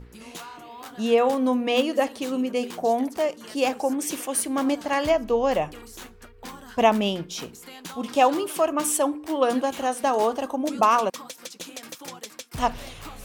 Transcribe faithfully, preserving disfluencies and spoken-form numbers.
E eu, no meio daquilo, me dei conta que é como se fosse uma metralhadora para a mente, porque é uma informação pulando atrás da outra como bala. Tá?